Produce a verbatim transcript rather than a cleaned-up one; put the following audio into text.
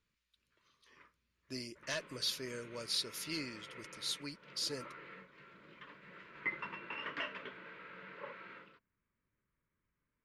The atmosphere was suffused with the sweet scent